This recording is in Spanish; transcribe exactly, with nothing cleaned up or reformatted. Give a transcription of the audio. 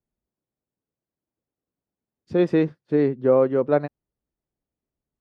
Sí, sí, sí, yo, yo planeo.